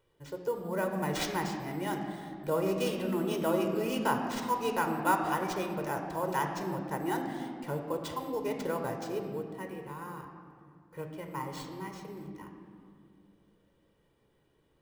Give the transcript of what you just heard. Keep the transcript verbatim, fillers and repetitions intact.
그래서 또 뭐라고 말씀하시냐면 너에게 이르노니 너희 의가 서기관과 바리새인보다 더 낫지 못하면 결코 천국에 들어가지 못하리라. 그렇게 말씀하십니다.